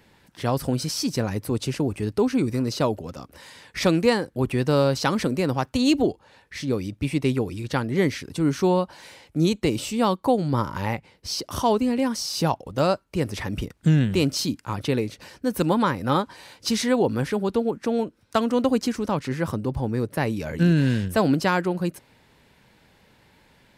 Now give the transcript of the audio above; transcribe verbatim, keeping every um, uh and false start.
只要从一些细节来做，其实我觉得都是有一定的效果的。省电，我觉得想省电的话，第一步是有一必须得有一个这样的认识的，就是说你得需要购买耗电量小的电子产品，嗯，电器啊这类。那怎么买呢？其实我们生活中中当中都会接触到，只是很多朋友没有在意而已。嗯，在我们家中可以